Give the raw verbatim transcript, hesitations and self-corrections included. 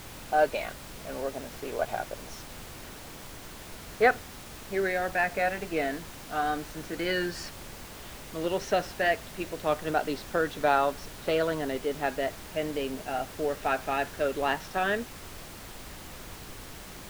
again, and we're going to see what happens. Yep, here we are back at it again. Um, since it is a little suspect, people talking about these purge valves failing, and I did have that pending uh, four five five code last time.